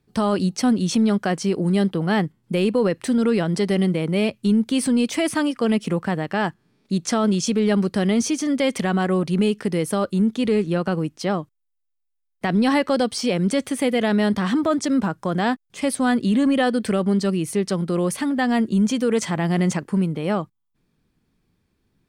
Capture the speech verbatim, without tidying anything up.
더 이천이십 년까지 오 년 동안 네이버 웹툰으로 연재되는 내내 인기 순위 최상위권을 기록하다가 이천이십일 년부터는 시즌제 드라마로 리메이크돼서 인기를 이어가고 있죠. 남녀 할 것 없이 엠지 세대라면 다 한 번쯤 봤거나 최소한 이름이라도 들어본 적이 있을 정도로 상당한 인지도를 자랑하는 작품인데요.